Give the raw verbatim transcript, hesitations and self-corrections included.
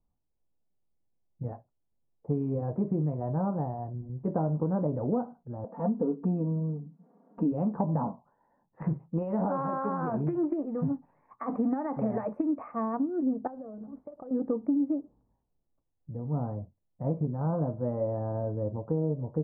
Dạ. Thì à, cái phim này là nó là cái tên của nó đầy đủ á là Thám Tử Kiên kỳ án không đầu. Nghe nó hơi, hơi À, kinh dị. kinh dị đúng không? À thì nó là thể Dạ, loại trinh thám thì bao giờ nó cũng sẽ có yếu tố kinh dị. đúng rồi. Đấy thì nó là về à, về một cái một cái